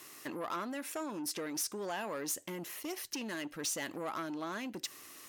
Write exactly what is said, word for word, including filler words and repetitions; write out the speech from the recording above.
were on their phones during school hours, and fifty-nine percent were online between